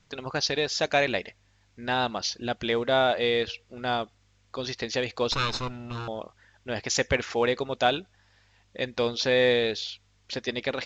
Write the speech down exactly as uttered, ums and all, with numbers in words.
tenemos que hacer es sacar el aire. Nada más. La pleura es una consistencia viscosa, eso no, no es que se perfore como tal, entonces se tiene que